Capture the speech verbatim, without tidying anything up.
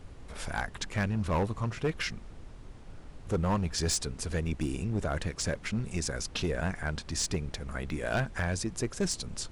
A fact can involve a contradiction. The non-existence of any being without exception is as clear and distinct an idea as its existence.